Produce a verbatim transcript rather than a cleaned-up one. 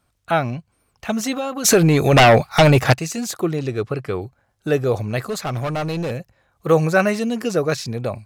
आं थामजिबा बोसोरनि उनाव आंनि खाथिसिन स्कुलनि लोगोफोरखौ लोगो हमनायखौ सानहरनानैनो रंजानायजोंनो गोजावगासिनो दं।